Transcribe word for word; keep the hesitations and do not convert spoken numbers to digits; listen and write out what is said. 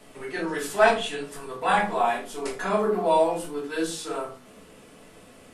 We get a reflection from the black light, so we covered the walls with this uh,